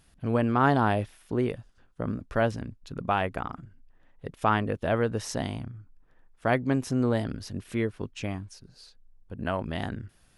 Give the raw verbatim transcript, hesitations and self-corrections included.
And when mine eye fleeth from the present to the bygone, it findeth ever the same fragments and limbs and fearful chances, but no men.